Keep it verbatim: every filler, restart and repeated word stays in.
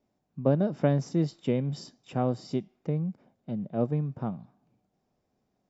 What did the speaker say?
Bernard Francis James Chau Sik Ting and Alvin Pang